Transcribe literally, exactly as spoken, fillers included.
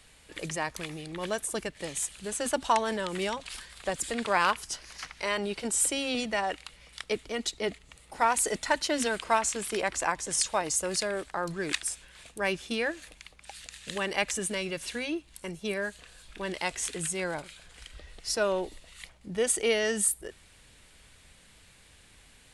exactly mean? Well, let's look at this. This is a polynomial that's been graphed, and you can see that it, it, it, cross, it touches or crosses the x-axis twice. Those are our roots. Right here, when x is negative three, and here, when x is zero. So this is